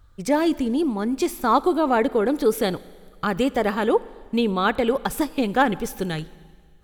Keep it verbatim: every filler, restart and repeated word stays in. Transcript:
నిజాయితీని మంచి సాకుగా వాడుకోవడం చూశాను. అదే తరహాలో నీ మాటలు అసహ్యంగా అనిపిస్తున్నాయి.